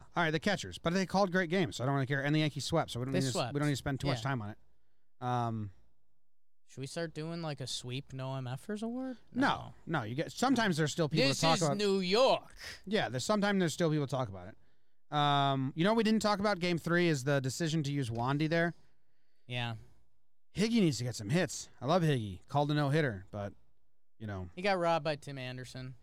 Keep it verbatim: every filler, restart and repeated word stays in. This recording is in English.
All right, the catchers, but they called great games, so I don't really care. And the Yankees swept, so we don't, need to, we don't need to spend too yeah. much time on it. Um, Should we start doing like a sweep no M Fers award? No, no. no you get. Sometimes there's still people this to talk about. This is New York. Yeah, there's sometimes there's still people to talk about it. Um, you know what we didn't talk about Game Three is the decision to use Wandy there. Yeah, Higgy needs to get some hits. I love Higgy. Called a no hitter, but you know he got robbed by Tim Anderson.